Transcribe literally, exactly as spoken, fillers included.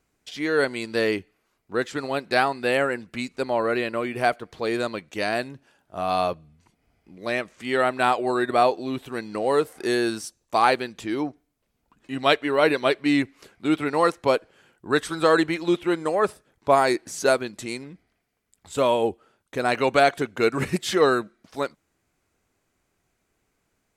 year, I mean, they Richmond went down there and beat them already. I know you'd have to play them again. Uh, Lamphere, I'm not worried about. Lutheran North is five and two. You might be right. It might be Lutheran North, but Richmond's already beat Lutheran North by seventeen. So can I go back to Goodrich or Flint?